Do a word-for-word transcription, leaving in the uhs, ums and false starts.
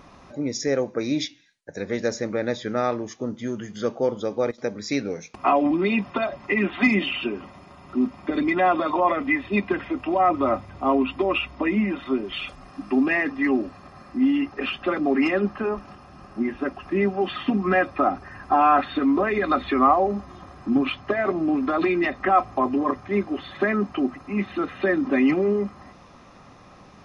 conhecer ao país, através da Assembleia Nacional, os conteúdos dos acordos agora estabelecidos. A UNITA exige que, terminada agora a visita efetuada aos dois países do Médio e Extremo Oriente, o Executivo submeta à Assembleia Nacional, nos termos da linha K do artigo cento e sessenta e um,